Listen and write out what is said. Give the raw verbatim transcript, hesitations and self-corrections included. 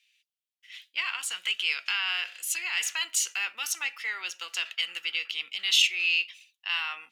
Yeah, awesome. Thank you. Uh, so yeah, I spent uh, most of my career was built up in the video game industry. Um,